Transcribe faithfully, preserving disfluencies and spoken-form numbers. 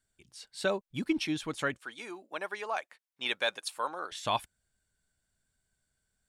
So you can choose what's right for you whenever you like. Need a bed that's firmer or softer?